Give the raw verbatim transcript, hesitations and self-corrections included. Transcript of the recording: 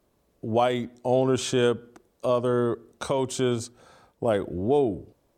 white ownership, other coaches, like, whoa,